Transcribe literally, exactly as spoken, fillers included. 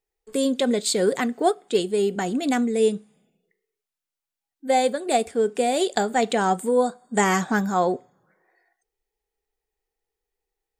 tiên trong lịch sử Anh quốc trị vì bảy mươi năm liền. Về vấn đề thừa kế ở vai trò vua và hoàng hậu.